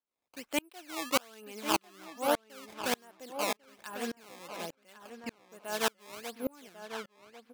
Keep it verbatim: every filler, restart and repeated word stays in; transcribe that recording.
To think of you going and having the whole thing turn up and altered out of nowhere like this, without a word of warning, without a word of warning.